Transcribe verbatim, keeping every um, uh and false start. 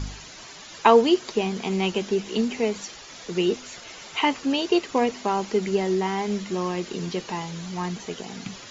A weekend and negative interest rates have made it worthwhile to be a landlord in Japan once again.